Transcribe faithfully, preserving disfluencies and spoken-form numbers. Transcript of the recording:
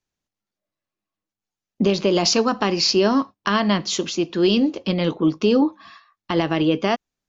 Des de la seva aparició ha anat substituint en el cultiu a la varietat